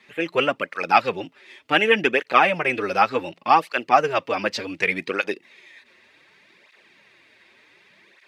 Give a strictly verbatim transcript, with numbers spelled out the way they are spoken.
கொல்லப்பட்டுள்ளதாகவும் பனிரெண்டு பேர் காயமடைந்துள்ளதாகவும் ஆப்கன் பாதுகாப்பு அமைச்சகம் தெரிவித்துள்ளது.